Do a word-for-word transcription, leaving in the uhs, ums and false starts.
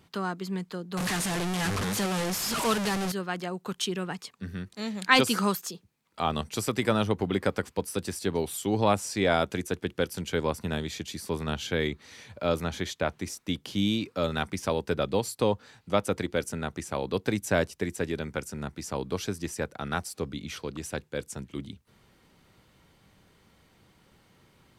to, aby sme to dokázali nejako celé zorganizovať a ukočírovať. Uh-huh. Uh-huh. Aj tých hostí. Áno, čo sa týka nášho publika, tak v podstate s tebou súhlasia. tridsaťpäť percent, čo je vlastne najvyššie číslo z našej, z našej štatistiky, napísalo teda do sto, dvadsaťtri percent napísalo do tridsať, tridsaťjeden percent napísalo do šesťdesiat a nad sto by išlo desať percent ľudí.